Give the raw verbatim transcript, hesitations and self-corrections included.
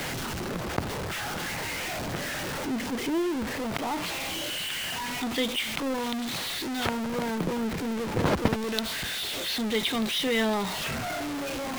Вкусный, хлопок. Смотрите, он снова, говоря, смотрите, вам все я